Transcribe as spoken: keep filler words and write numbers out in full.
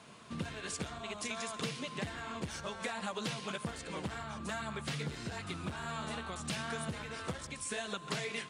This nigga T just put me down. Oh God, how I love when it first come around. Now we figure it black and mild, head across town, cause nigga the first get celebrated.